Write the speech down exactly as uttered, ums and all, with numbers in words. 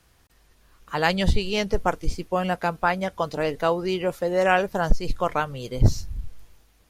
Al año siguiente participó en la campaña contra el caudillo federal Francisco Ramírez.